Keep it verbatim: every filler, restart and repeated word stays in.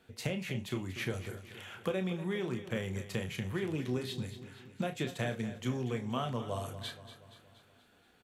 attention to each other. But I mean really paying attention, really listening, not just having dueling monologues.